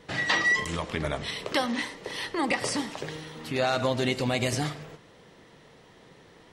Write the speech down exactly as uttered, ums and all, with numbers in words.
Je vous en prie, madame. Tom, mon garçon. Tu as abandonné ton magasin ?